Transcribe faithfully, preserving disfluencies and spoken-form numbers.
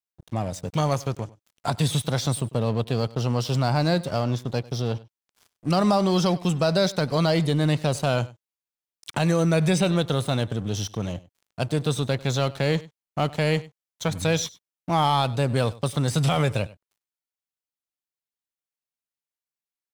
Tmavá svetla. Tmavá svetla. A tie sú strašne super, lebo ty akože môžeš naháňať a oni sú také, že normálnu užovku zbadaš, tak ona ide, nenechá sa ani len na desať metrov sa nepribližíš ku nej. A tieto sú také, že okej, okay, okej, okay, čo chceš? Á, debil, posunie sa dva metre.